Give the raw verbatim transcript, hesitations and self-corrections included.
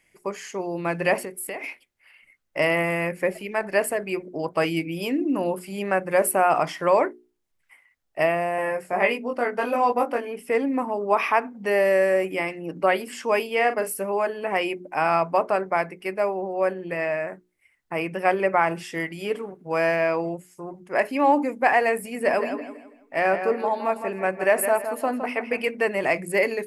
يخشوا مدرسة سحر. آه، ففي مدرسة بيبقوا طيبين وفي مدرسة أشرار. آه، فهاري بوتر ده اللي هو بطل الفيلم هو حد آه، يعني ضعيف شوية، بس هو اللي هيبقى بطل بعد كده، وهو اللي هيتغلب على الشرير و- وف- وبتبقى في مواقف بقى لذيذة قوي آه، طول ما هما في المدرسة. خصوصا بحب جدا الأجزاء اللي